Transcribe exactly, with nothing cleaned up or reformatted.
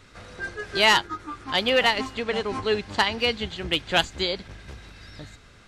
Yeah, I knew that stupid little blue tank engine shouldn't be trusted.